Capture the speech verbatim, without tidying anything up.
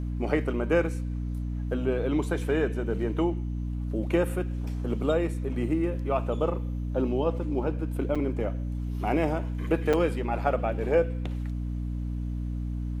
محيط المدارس، المستشفيات زاد بيانتو، وكافه البلايص اللي هي يعتبر المواطن مهدد في الامن نتاعو. معناها بالتوازي مع الحرب على الارهاب